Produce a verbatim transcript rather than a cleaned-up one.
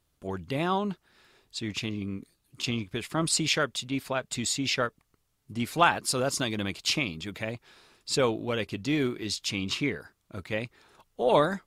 or down. So you're changing changing pitch from C sharp to D flat to C sharp, D flat. So that's not going to make a change, okay? So what I could do is change here, okay? Or